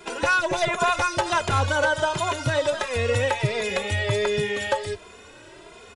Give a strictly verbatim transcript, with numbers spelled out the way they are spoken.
దుర్గా వైభవంగా దసరథము బయలుదేరే